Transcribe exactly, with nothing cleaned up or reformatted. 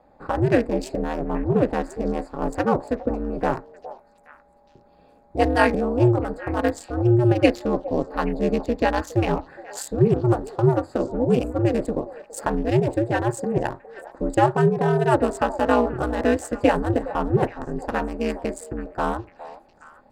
하늘을 대신하여 만물을 다스리며 사자가 없을 뿐입니다. 옛날 용임금은 참화를 순임금에게 주었고 단주에게 주지 않았으며 순임금은 참화로서 우임금에게 주고 산들에게 주지 않았습니다. 부자간이라 하더라도 사사로운 은혜를 쓰지 않는데 하늘에 다른 사람에게 했겠습니까?